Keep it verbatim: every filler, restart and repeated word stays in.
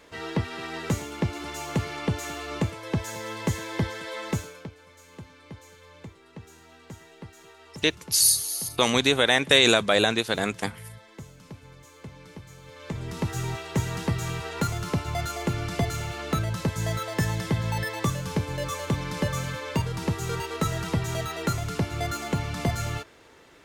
Sí, son muy diferentes y las bailan diferente.